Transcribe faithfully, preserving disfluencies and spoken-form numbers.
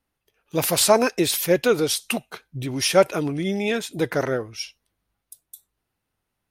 La façana és feta d'estuc dibuixat amb línies de carreus.